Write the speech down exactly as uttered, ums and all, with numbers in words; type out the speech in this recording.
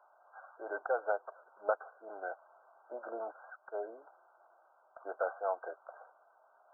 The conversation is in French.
Et le Kazakh Maxime Iglinskiy qui est passé en tête.